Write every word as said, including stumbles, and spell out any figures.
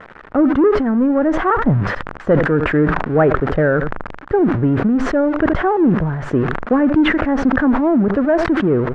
"Oh, do tell me what has happened," said Gertrude, white with terror. "Don't leave me so, but tell me, Blasi, why Dietrich hasn't come home with the rest of you."